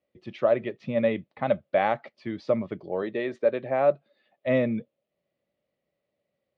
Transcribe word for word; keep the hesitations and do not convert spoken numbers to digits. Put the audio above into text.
to try to get T N A kind of back to some of the glory days that it had. And